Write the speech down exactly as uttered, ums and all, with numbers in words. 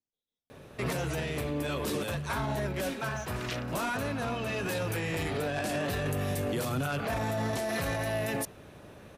Because they know that I've got my one and only, they'll be glad you're not bad.